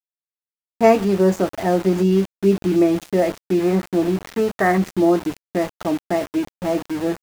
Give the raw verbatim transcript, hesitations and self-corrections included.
Caregivers of elderly with dementia experience nearly three times more distress compared with caregivers